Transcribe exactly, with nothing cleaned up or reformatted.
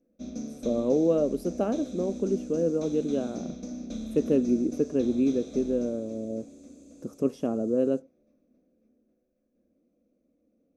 فهو بس أنت عارف إن هو كل شوية بيقعد يرجع فكرة جدي فكرة جديدة كده تخطرش على بالك.